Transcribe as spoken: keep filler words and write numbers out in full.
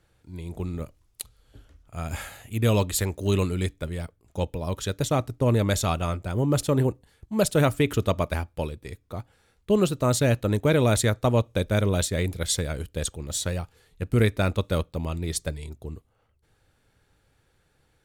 niin kuin, äh, ideologisen kuilun ylittäviä koplauksia. Te saatte ton ja me saadaan tämä. Mun mielestä se on, niin kuin, mun mielestä se on ihan fiksu tapa tehdä politiikkaa. Tunnustetaan se, että on niin kuin erilaisia tavoitteita, erilaisia intressejä yhteiskunnassa ja, ja pyritään toteuttamaan niistä niin kuin